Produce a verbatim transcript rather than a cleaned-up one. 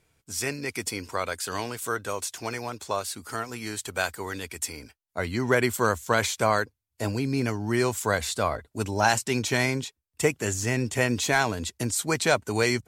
Zyn nicotine products are only for adults twenty-one plus who currently use tobacco or nicotine. Are you ready for a fresh start? And we mean a real fresh start with lasting change. Take the Zyn ten Challenge and switch up the way you've